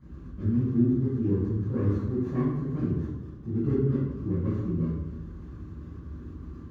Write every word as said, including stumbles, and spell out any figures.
and not those that work for Christ will sacrifice to the government who are not human.